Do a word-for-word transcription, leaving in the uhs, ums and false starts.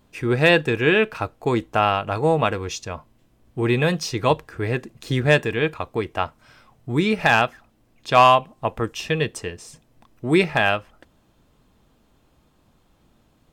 기회들을 갖고 있다라고 말해보시죠. 우리는 직업 기회, 기회들을 갖고 있다. We have job opportunities. We have